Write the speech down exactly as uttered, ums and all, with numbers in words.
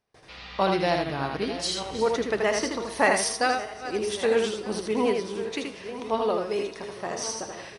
Oliveira Gavrić. Uoči pedesetog festa ili što je još ozbiljnije zvuči, polovejka festa.